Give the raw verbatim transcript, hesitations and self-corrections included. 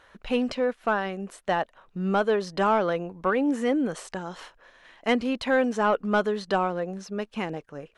Painter finds that Mother's Darling brings in the stuff, and he turns out Mother's Darlings mechanically.